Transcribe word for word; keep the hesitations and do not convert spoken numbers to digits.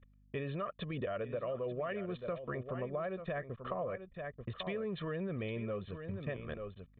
It is not to be doubted that although Whitey was suffering from a light attack of colic, his feelings were in the main those of contentment.